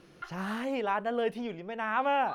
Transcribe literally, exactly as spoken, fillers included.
ใช่ร้านนั้นเลยที่อยู่ริมแม่น้ำอ่ะ